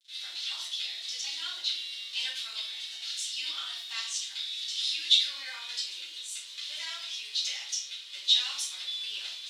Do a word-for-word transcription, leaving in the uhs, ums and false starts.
From healthcare to technology, in a program that puts you on a fast track to huge career opportunities without huge debt. The jobs are real.